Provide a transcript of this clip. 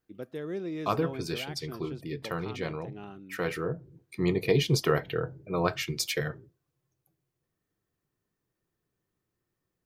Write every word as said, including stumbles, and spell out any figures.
But there really is Other no positions include the Attorney General, on... Treasurer, Communications Director, and Elections Chair.